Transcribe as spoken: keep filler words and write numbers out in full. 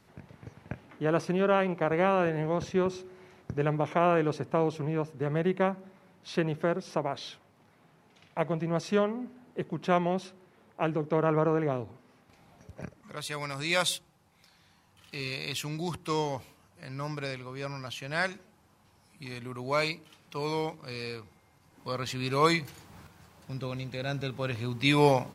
y a la señora encargada de negocios de la Embajada de los Estados Unidos de América, Jennifer Savage. A continuación, escuchamos al doctor Álvaro Delgado. Gracias, buenos días. Eh, es un gusto, en nombre del Gobierno Nacional y del Uruguay, todo, eh, poder recibir hoy, junto con integrantes del Poder Ejecutivo,